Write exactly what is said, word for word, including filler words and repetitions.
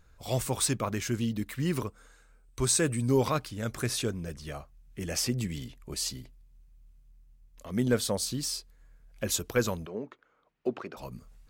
renforcé par des chevilles de cuivre, possède une aura qui impressionne Nadia et la séduit aussi. En mille neuf cent six, elle se présente donc au Prix de Rome.